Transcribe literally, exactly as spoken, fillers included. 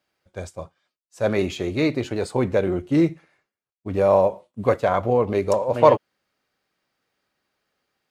ezt a személyiségét, és hogy ez hogy derül ki, ugye a gatyából, még a, a farok